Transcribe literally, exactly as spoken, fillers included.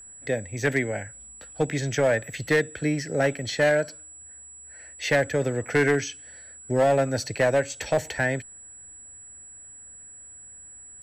Then he's everywhere. Hope you enjoyed. If you did, please like and share it. Share it to other recruiters. We're all in this together. It's tough times.